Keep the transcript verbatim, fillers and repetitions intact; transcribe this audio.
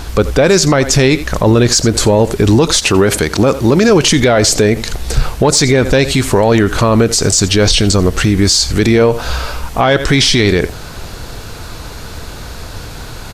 But that is my take on Linux Mint twelve. It looks terrific. Let, let me know what you guys think. Once again, thank you for all your comments and suggestions on the previous video. I appreciate it.